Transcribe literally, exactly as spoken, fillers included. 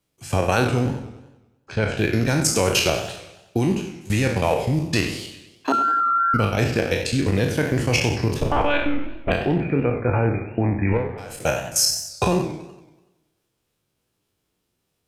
Verwaltung, Kräfte in ganz Deutschland. Und wir brauchen dich. Im Bereich der I T- und Netzwerkinfrastruktur zu arbeiten. Bei uns stimmt das Gehalt und die Work-Life-Balance.